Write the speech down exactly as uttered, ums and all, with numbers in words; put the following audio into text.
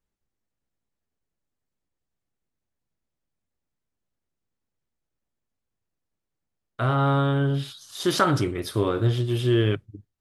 嗯、是上景没错，但是就是